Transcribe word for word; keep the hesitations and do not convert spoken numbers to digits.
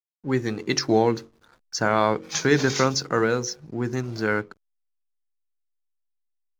Within each world, there are three different areas within the